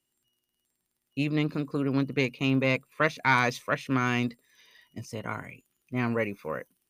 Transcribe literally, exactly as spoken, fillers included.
Evening concluded, went to bed, came back, fresh eyes, fresh mind, and said, all right, now I'm ready for it.